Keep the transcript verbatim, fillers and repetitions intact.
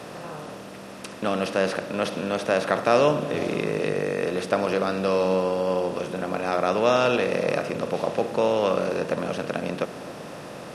No, no está, no, no está descartado. Eh, le estamos llevando pues, de una manera gradual, eh, haciendo poco a poco eh, determinados entrenamientos.